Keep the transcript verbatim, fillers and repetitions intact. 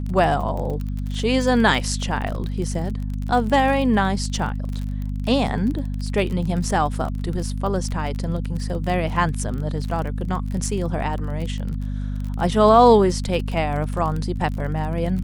"Well, she's a nice child," he said. "A very nice child." And, straightening himself up to his fullest height and looking so very handsome that his daughter could not conceal her admiration, "I shall always take care of Phronsie Pepper, Marion.